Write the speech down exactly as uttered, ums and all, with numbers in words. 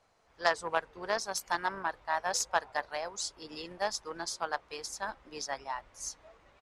Les obertures estan emmarcades per carreus i llindes d'una sola peça bisellats.